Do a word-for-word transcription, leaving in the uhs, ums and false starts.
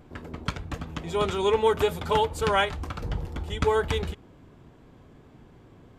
These ones are a little more difficult. It's all right. Keep working. Keep